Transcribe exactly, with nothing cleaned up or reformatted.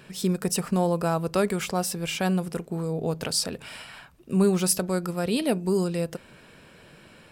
химико-технолога, а в итоге ушла совершенно в другую отрасль. Мы уже с тобой говорили, было ли это